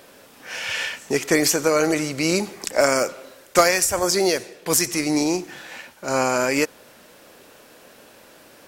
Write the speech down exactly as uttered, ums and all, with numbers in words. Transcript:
Některým se to velmi líbí. To je samozřejmě pozitivní. Je